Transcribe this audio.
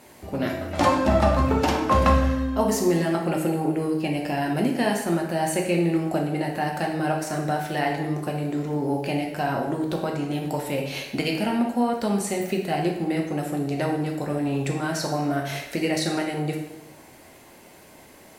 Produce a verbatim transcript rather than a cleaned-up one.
kuna au bismillah nakuna fani udo keneka manika samata seke minum ko ni minata kan marok samba fla alim ko ni duru keneka udo to ko dinem ko fe de karam ko tom sen fita li kume kuna fani daw ni koroni juma sogoma federation malen